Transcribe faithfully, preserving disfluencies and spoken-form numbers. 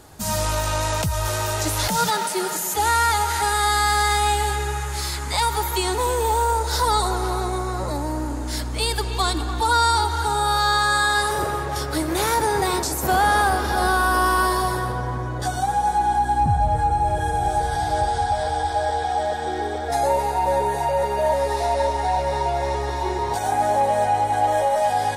Just hold on to the side, never feel alone. Be the one you want when avalanches fall.